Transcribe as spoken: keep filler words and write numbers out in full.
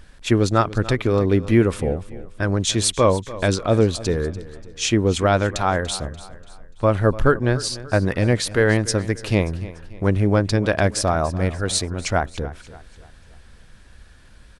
She was not particularly beautiful, and when she spoke, as others did, she was rather tiresome. But her pertness and the inexperience of the king, when he went into exile, made her seem attractive.